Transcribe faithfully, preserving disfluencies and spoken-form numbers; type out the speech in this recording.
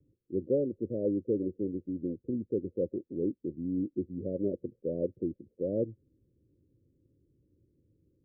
Regardless of how you're taking the stream this evening, please take a second, wait. If you if you have not subscribed, please subscribe.